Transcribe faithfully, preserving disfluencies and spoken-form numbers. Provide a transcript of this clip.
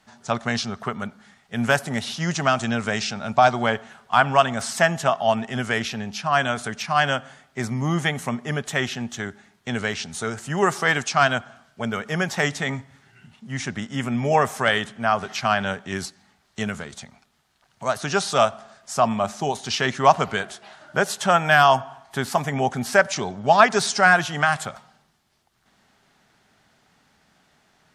telecommunications equipment, investing a huge amount in innovation. And by the way, I'm running a center on innovation in China, so China is moving from imitation to innovation. So if you were afraid of China when they were imitating, you should be even more afraid now that China is innovating. All right, so just uh, some uh, thoughts to shake you up a bit. Let's turn now to something more conceptual. Why does strategy matter?